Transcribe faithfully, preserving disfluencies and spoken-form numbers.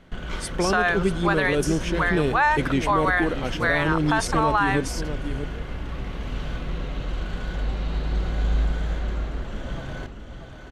So whether it's where you work or where we're in our personal lives.